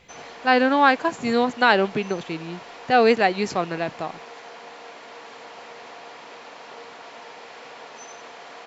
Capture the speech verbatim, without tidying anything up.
Like I don't know why cause you know now I don't print notes already then I always like use from the laptop